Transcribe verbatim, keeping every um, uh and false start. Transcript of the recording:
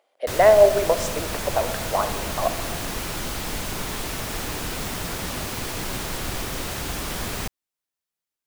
And now we must think about winding up.